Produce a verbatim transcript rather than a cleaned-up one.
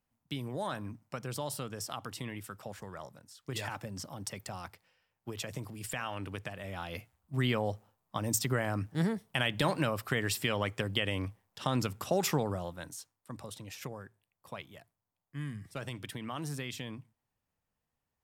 being one, but there's also this opportunity for cultural relevance, which yeah. happens on TikTok, which I think we found with that A I reel on Instagram. Mm-hmm. And I don't know if creators feel like they're getting tons of cultural relevance from posting a short quite yet. Mm. So I think between monetization,